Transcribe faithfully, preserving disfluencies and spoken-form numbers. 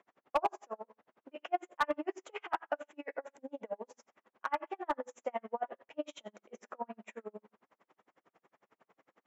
Also, because I used to have a fear of needles, I can understand what a patient is going through.